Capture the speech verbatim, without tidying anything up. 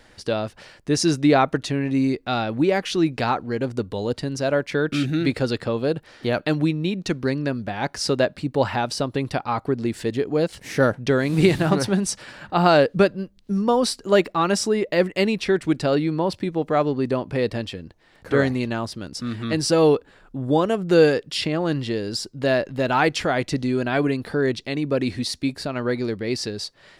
stuff. This is the opportunity. Uh, we actually got rid of the bulletins at our church mm-hmm. because of COVID. Yep. And we need to bring them back so that people have something to awkwardly fidget with sure. during the announcements. uh, but most, like, honestly, every, any church would tell you most people probably don't pay attention Correct. During the announcements. Mm-hmm. And so one of the challenges that, that I try to do, and I would encourage anybody who speaks on a regular basis,